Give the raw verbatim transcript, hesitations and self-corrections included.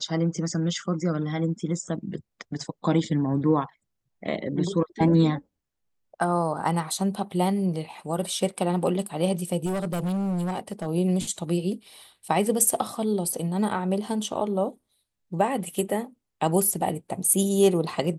هل انت مثلا مش فاضية، ولا هل انت لسه بت... بتفكري في الموضوع آه، بصورة بصي، تانية؟ اه انا عشان ببلان لحوار الشركه اللي انا بقول لك عليها دي، فدي واخده مني وقت طويل مش طبيعي. فعايزه بس اخلص ان انا اعملها ان شاء الله، وبعد كده ابص بقى للتمثيل والحاجات